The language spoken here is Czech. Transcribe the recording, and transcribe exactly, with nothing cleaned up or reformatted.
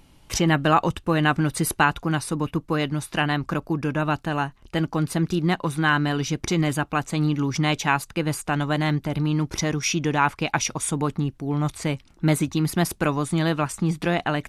Křina byla odpojena v noci z pátku na sobotu po jednostranném kroku dodavatele. Ten koncem týdne oznámil, že při nezaplacení dlužné částky ve stanoveném termínu přeruší dodávky až o sobotní půlnoci. Mezitím jsme zprovoznili vlastní zdroje elektřiny